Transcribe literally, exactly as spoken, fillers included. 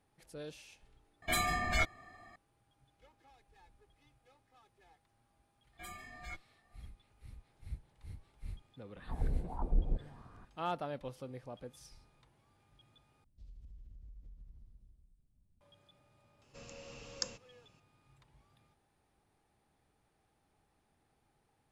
Chceš? Dobre. Á, tam je posledný chlapec.